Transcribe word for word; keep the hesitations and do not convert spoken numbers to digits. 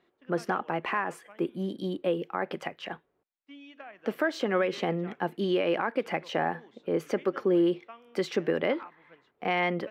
must not bypass the E E A architecture. The first generation of E E A architecture is typically distributed, and